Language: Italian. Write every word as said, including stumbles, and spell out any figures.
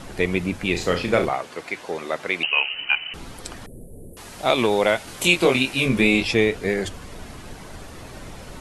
M D P e soci dall'altro, che con la previsione. Allora, titoli invece eh,